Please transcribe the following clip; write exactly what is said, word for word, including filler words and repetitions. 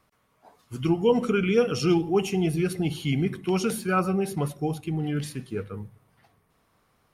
В другом крыле жил очень известный химик, тоже связанный с Московским университетом.